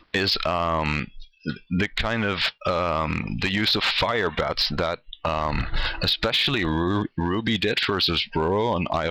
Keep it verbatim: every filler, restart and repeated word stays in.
is um, the kind of um, the use of fire bats that um, especially Ru Ruby did versus Burrow on I